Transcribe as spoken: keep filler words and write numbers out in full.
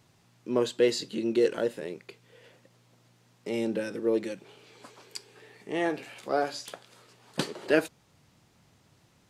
most basic you can get, I think. And uh, they're really good. And last, definitely